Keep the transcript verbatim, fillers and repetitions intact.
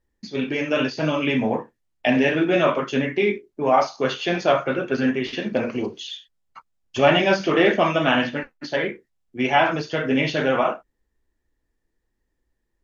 will be in the listen only mode, and there will be an opportunity to ask questions after the presentation concludes. Joining us today from the management side, we have Mister Dinesh Agarwal,